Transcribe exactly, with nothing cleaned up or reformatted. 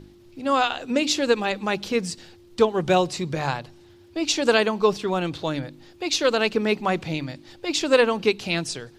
You know, uh, make sure that my, my kids don't rebel too bad. Make sure that I don't go through unemployment. Make sure that I can make my payment. Make sure that I don't get cancer.